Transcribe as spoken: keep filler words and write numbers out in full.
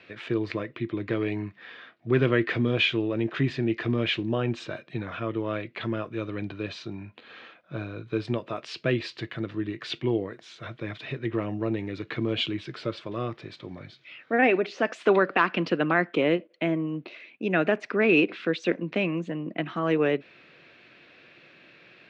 It feels like people are going with a very commercial and increasingly commercial mindset. You know, how do I come out the other end of this? And uh, there's not that space to kind of really explore. It's they have to hit the ground running as a commercially successful artist almost. Right, which sucks the work back into the market. And, you know, that's great for certain things and, and Hollywood